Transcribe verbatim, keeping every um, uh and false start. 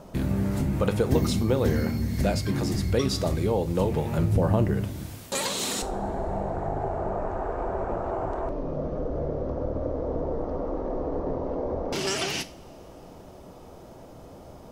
But if it looks familiar, that's because it's based on the old Noble M four hundred.